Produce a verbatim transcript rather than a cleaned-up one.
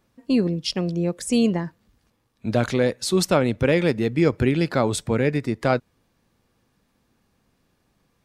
i ugljičnog dioksida. Dakle, sustavni pregled je bio prilika usporediti ta